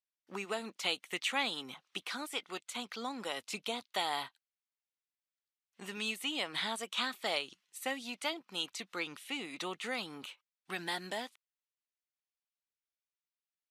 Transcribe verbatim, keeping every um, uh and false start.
We won't take the train because it would take longer to get there. The museum has a cafe, so you don't need to bring food or drink. Remember?